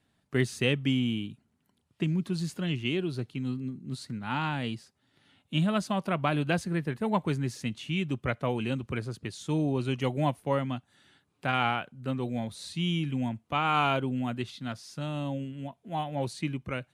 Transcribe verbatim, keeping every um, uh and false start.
percebe que tem muitos estrangeiros aqui no, no, nos sinais. Em relação ao trabalho da Secretaria, tem alguma coisa nesse sentido para estar tá olhando por essas pessoas ou de alguma forma tá dando algum auxílio, um amparo, uma destinação, um, um auxílio para